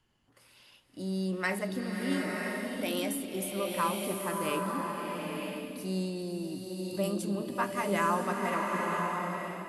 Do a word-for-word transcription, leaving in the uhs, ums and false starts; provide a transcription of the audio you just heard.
E, mas aqui no Rio tem esse, esse local que é Cadeg, que vende muito bacalhau, bacalhau com